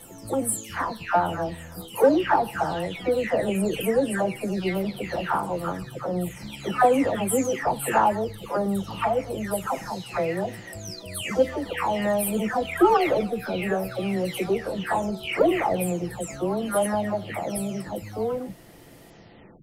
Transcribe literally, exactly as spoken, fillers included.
会太烦了，真太烦了。就是说，你你为什么自己的问题说啥好吗？嗯，就可以的，他就是说出来的，嗯，还是一个太太脆的。Wirklich eine Meditation endlich mal wieder finden für dich und zwar nicht irgendeine Meditation, sondern das ist eine Meditation,